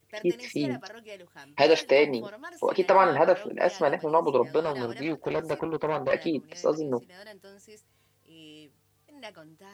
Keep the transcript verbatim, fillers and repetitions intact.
أكيد pertenecía a la في parroquia de Luján. هدف بدأت تاني، conformarse واكيد la طبعا الهدف nueva والاسمى ان comunidad احنا نعبد ربنا parroquial. Ahora, ونرضيه bueno, والكلام ده empezó كله طبعا ده una اكيد، بس comunidad قصدي انه comunidad, entonces eh, ven a contar.